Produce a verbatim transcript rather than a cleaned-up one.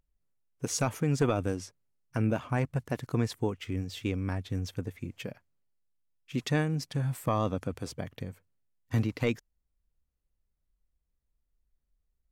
the sufferings of others, and the hypothetical misfortunes she imagines for the future. She turns to her father for perspective, and he takes